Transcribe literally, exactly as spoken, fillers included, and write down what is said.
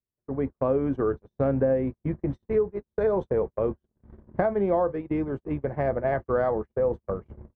we close or it's a Sunday, you can still get sales help, folks. How many R V dealers even have an after-hours salesperson?